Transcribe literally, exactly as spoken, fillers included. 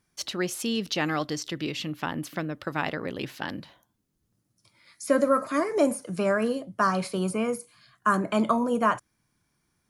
to receive general distribution funds from the Provider Relief Fund? So the requirements vary by phases, um, and only that